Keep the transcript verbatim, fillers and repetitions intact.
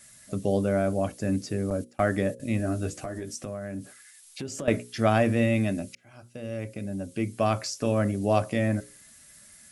the Boulder, I walked into a Target, you know, this Target store, and just like driving and the traffic and then the big box store, and you walk in,